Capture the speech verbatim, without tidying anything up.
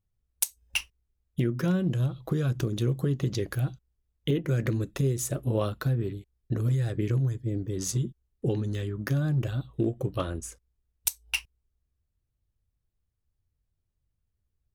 Uganda ku yatungire okwetegyeka, Edward Muteesa owa kabiri niwe yabaire omwebembezi omunya-Uganda w'okubanza.